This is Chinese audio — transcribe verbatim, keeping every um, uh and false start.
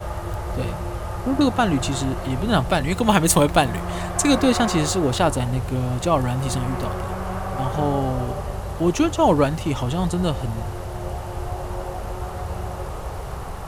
对，因为这个伴侣其实也不是讲伴侣，因为根本还没成为伴侣。这个对象其实是我下载那个交友软体上遇到的。然后我觉得交友软体好像真的很